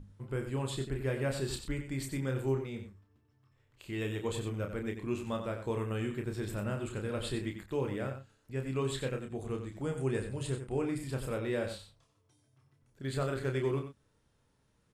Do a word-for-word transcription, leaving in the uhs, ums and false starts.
των παιδιών σε πυρκαγιά σε σπίτι στη Μελβούρνη. χίλια διακόσια εβδομήντα πέντε κρούσματα κορονοϊού και τέσσερις θανάτους κατέγραψε η Βικτόρια για δηλώσεις κατά του υποχρεωτικού εμβολιασμού σε πόλεις της Αυστραλίας. Τρεις άνδρες κατηγορούν